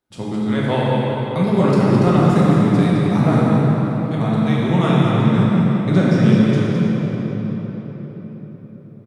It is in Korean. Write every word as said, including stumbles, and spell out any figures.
저는 그래서 한국어를 잘 못하는 학생들이 굉장히 많아요. 꽤 많은데 이런 아이들은 굉장히 불리해요.